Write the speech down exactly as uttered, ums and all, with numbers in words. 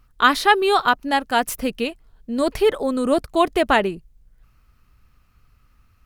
আসামীও আপনার কাছ থেকে নথির অনুরোধ করতে পারে।